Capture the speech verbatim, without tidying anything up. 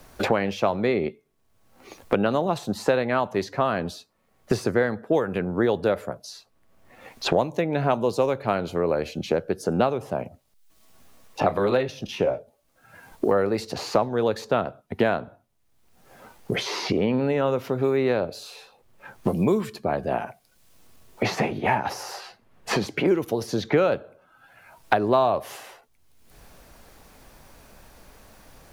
twain shall meet. But nonetheless, in setting out these kinds, this is a very important and real difference. It's one thing to have those other kinds of relationship. It's another thing to have a relationship where, at least to some real extent, again, we're seeing the other for who he is. We're moved by that. We say, yes, this is beautiful, this is good. I love.